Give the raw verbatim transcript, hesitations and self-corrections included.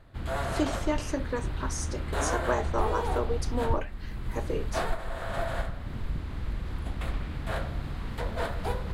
Effeithiau'r llygredd plastig yn sylweddol ar fywyd môr hefyd.